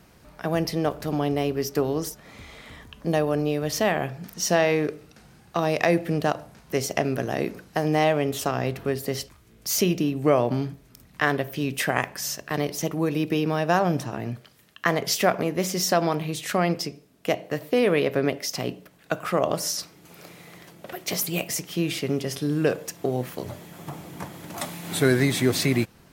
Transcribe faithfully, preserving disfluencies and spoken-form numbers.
I went and knocked on my neighbours' doors. No one knew a Sarah. So I opened up this envelope, and there inside was this C D ROM and a few tracks, and it said, "Will you be my Valentine?" And it struck me, this is someone who's trying to get the theory of a mixtape across, but just the execution just looked awful. So are these your C D